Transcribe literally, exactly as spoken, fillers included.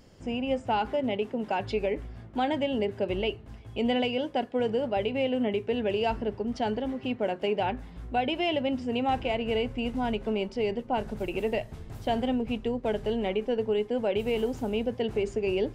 சீரியஸாக நடிக்கும் காட்சிகள் மனதில் நிற்கவில்லை. இந்த நிலையில் தற்பொழுது வடிவேலு நடிப்பில் வெளியாக இருக்கும் சந்திரமுகி படத்தை தான் வடிவேலுவின் சினிமா கேரியரை தீர்மானிக்கும் என்று எதிர்பார்க்கப்படுகிறது. சந்திரமுகி டூ படத்தில் நடித்தது குறித்து வடிவேலு சமீபத்தில் பேசுகையில்,